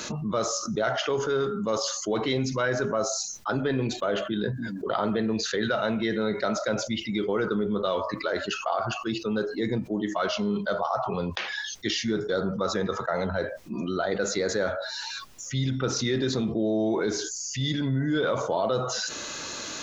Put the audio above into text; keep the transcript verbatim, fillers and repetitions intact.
was Werkstoffe, was Vorgehensweise, was Anwendungsbeispiele oder Anwendungsfelder angeht, eine ganz, ganz wichtige Rolle, damit man da auch die gleiche Sprache spricht und nicht irgendwo die falschen Erwartungen geschürt werden, was ja in der Vergangenheit leider sehr, sehr viel passiert ist und wo es viel Mühe erfordert,